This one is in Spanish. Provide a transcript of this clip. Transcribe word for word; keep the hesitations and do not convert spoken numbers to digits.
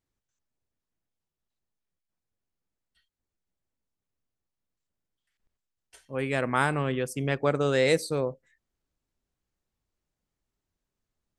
Oiga, hermano, yo sí me acuerdo de eso.